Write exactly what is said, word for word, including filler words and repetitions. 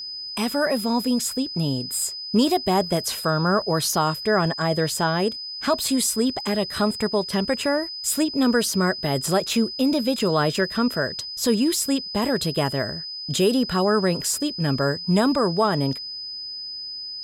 Ever-evolving sleep needs. Need a bed that's firmer or softer on either side? Helps you sleep at a comfortable temperature? Sleep Number Smart Beds let you individualize your comfort, so you sleep better together. J D Power ranks Sleep Number number one in